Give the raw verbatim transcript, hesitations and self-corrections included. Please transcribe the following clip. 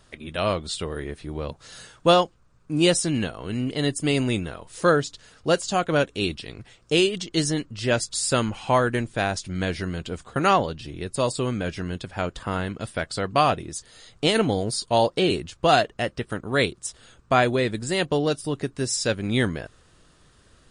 Shaggy Dog story, if you will. Well, yes and no, and, and it's mainly no. First, let's talk about aging. Age isn't just some hard and fast measurement of chronology. It's also a measurement of how time affects our bodies. Animals all age, but at different rates. By way of example, let's look at this seven-year myth.